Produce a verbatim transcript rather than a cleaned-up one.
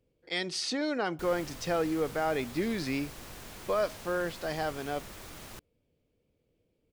And soon I'm going to tell you about a doozy, but first I have an up